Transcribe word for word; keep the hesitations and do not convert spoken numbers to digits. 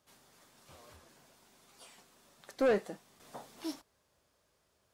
Кто это?